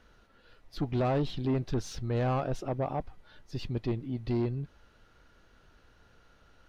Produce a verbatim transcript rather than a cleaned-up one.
Zugleich lehnte Smer es aber ab, sich mit den Ideen